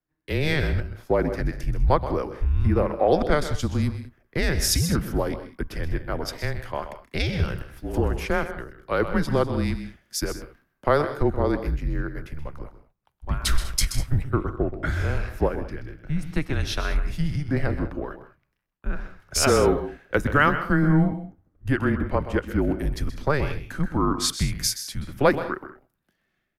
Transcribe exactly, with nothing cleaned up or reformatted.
and Flight Attendant Tina Mucklow. He allowed all the passengers to leave, and Senior Flight Attendant Alice Hancock and Florence Schaffner. Uh, everybody's allowed to leave except pilot, co-pilot, engineer, and Tina Mucklow. Wow. twenty-one-year-old flight attendant. He's taking a shine. He, they had rapport. So, as the ground crew get ready to pump jet fuel into the plane, Cooper speaks to the flight crew.